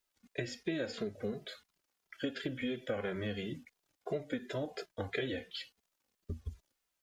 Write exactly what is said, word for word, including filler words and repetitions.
S P à son compte, rétribuée par la mairie, compétente en kayak.